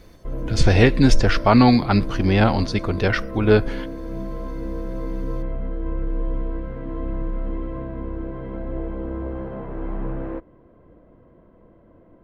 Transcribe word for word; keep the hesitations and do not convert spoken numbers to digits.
Das Verhältnis der Spannung an Primär- und Sekundärspule